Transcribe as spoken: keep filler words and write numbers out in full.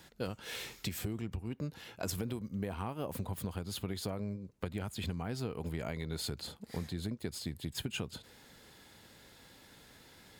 Ja, die Vögel brüten. Also wenn du mehr Haare auf dem Kopf noch hättest, würde ich sagen, bei dir hat sich eine Meise irgendwie eingenistet und die singt jetzt, die, die zwitschert.